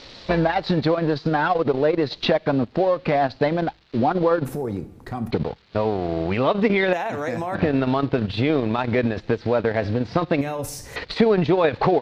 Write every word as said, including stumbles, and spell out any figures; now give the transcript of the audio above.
Damon Matson joins us now with the latest check on the forecast. Damon, one word for you, comfortable. Oh, we love to hear that, right, Mark? In the month of June, my goodness, this weather has been something else to enjoy, of course.